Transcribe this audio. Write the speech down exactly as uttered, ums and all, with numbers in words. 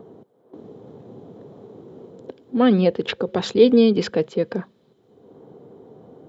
монеточка последняя дискотека